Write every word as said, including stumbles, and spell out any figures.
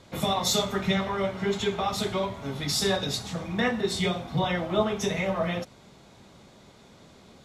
The final sum for Cameroon, Christian Bassagok, as we said, this tremendous young player, Wilmington Hammerheads.